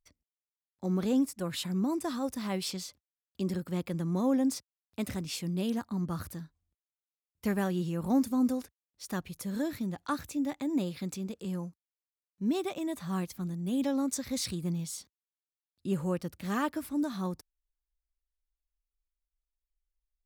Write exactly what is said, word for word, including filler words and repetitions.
omringd door charmante houten huisjes, indrukwekkende molens en traditionele ambachten. Terwijl je hier rondwandelt, stap je terug in de achttiende en negentiende eeuw, midden in het hart van de Nederlandse geschiedenis. Je hoort het kraken van de hout